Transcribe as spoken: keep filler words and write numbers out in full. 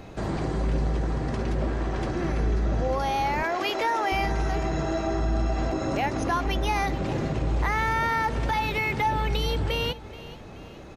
Where are we going? We aren't stopping yet. Ah, spider, don't eat me.